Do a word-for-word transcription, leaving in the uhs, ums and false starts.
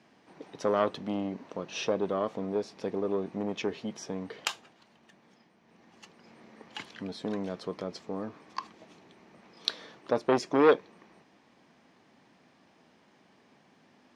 it's allowed to be what shredded off in this. It's like a little miniature heat sink. I'm assuming that's what that's for. That's basically it.